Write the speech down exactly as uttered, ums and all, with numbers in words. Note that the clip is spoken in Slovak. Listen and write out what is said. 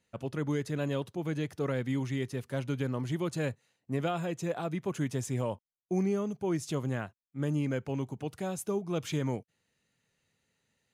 a potrebujete na ne odpovede, ktoré využijete v každodennom živote? Neváhajte a vypočujte si ho. Unión poisťovňa. Meníme ponuku podcastov k lepšiemu.